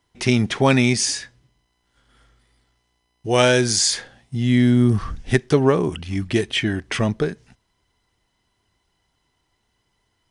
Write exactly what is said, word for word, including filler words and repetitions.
nineteen twenties was you hit the road. You get your trumpet,